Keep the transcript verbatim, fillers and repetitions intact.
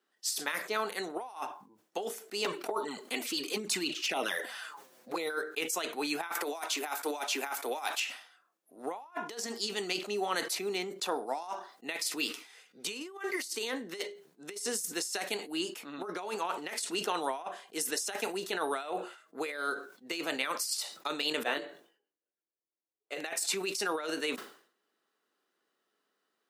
SmackDown and Raw both be important and feed into each other, where it's like, well, you have to watch, you have to watch, you have to watch. Raw doesn't even make me want to tune in to Raw next week. Do you understand that this is the second week mm-hmm. we're going on? Next week on Raw is the second week in a row where they've announced a main event. And that's two weeks in a row that they've...